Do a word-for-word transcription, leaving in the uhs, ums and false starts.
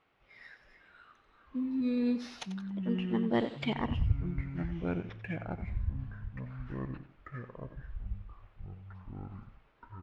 Hmm, don't remember there. Don't remember there.